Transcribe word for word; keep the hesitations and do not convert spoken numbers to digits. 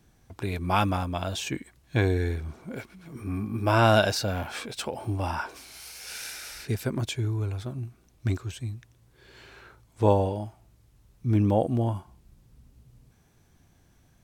og blev meget, meget, meget syg. Øh, meget, altså, jeg tror, hun var femogtyve eller sådan, min kusine. Hvor min mormor